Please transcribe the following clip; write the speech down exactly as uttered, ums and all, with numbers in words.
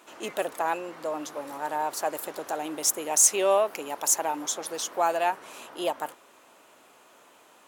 i per tant doncs, bueno, ara s'ha de fer tota la investigació, que ja passarà a Mossos d'Esquadra i a partir